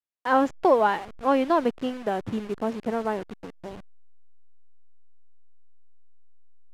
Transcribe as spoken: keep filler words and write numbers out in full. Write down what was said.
I was told what, oh you're not making the team because you cannot run your team over.